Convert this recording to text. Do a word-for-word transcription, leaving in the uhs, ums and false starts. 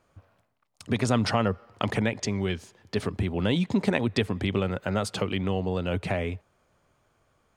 because I'm trying to, I'm connecting with different people. Now, you can connect with different people, and, and that's totally normal and okay.